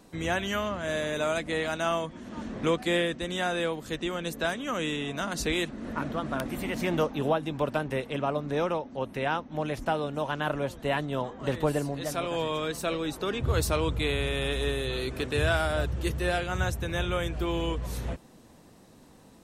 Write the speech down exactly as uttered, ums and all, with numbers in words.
Mi año, eh, la verdad que he ganado lo que tenía de objetivo en este año y nada, seguir. Antoine, ¿para ti sigue siendo igual de importante el Balón de Oro o te ha molestado no ganarlo este año después del Mundial? Es algo, es algo histórico, es algo que, eh, que, te da, que te da ganas tenerlo en tu...